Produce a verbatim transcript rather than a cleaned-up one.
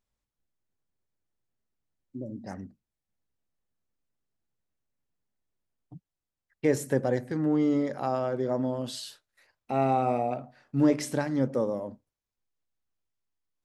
Me encanta. Que te parece muy, ah, digamos, ah, muy extraño todo.